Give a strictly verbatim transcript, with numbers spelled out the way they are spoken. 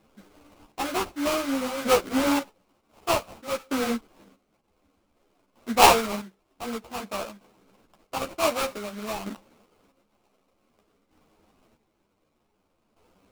And this may mean that you set your volume and the tempo, but it's still worth it in the end.